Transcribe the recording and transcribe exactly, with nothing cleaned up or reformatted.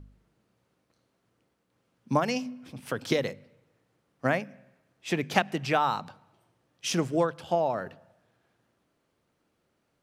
Money? Forget it, right? Should have kept a job. Should have worked hard.